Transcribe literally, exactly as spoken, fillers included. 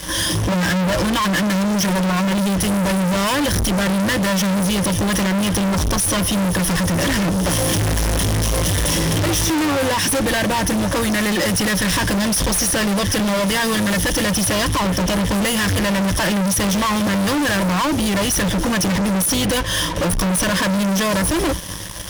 أنباؤنا عن أنه يوجد عملية بيضاء لاختبار مدى جاهزية القوات الأمنية المختصة في مكافحة الإرهاب. اجتماع الأحزاب الأربعة المكونة للائتلاف الحاكم أمس خصص لضبط المواضيع والملفات التي سيقع التطرق إليها خلال اللقاء الذي سيجمعهما اليوم الأربعاء برئيس الحكومة محمد السيد وفق ما صرح به مجاورة